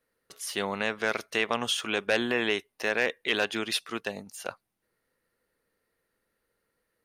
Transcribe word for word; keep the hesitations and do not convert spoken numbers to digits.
Le conversazioni vertevano sulle belle lettere e la giurisprudenza.